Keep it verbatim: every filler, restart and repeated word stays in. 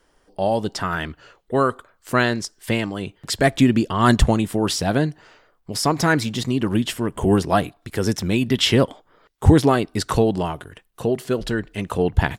all the time. Work, friends, family, expect you to be on twenty-four seven. Well, sometimes you just need to reach for a Coors Light because it's made to chill. Coors Light is cold lagered, cold filtered, and cold packed.